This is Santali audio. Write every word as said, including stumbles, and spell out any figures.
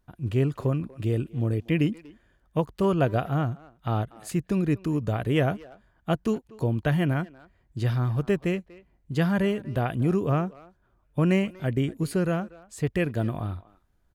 ᱜᱮᱞ ᱠᱷᱚᱱ ᱜᱮᱞ ᱢᱚᱲᱮ ᱴᱤᱲᱤᱡ ᱚᱠᱛᱚ ᱞᱟᱜᱟᱜᱼᱟ ᱟᱨ ᱥᱤᱛᱩᱝ ᱨᱤᱛᱩ ᱫᱟᱜ ᱨᱮᱭᱟᱜ ᱟᱹᱴᱩᱜ ᱠᱚᱢ ᱛᱟᱦᱮᱱᱟ, ᱡᱟᱦᱟᱸ ᱦᱚᱛᱮᱛᱮ ᱡᱟᱦᱟᱸᱨᱮ ᱫᱟᱜ ᱧᱩᱨᱩᱜᱼᱟ ᱚᱱᱮ ᱟᱹᱰᱤ ᱩᱥᱟᱹᱨᱟ ᱥᱮᱴᱮᱨ ᱜᱟᱱᱚᱜᱼᱟ ᱾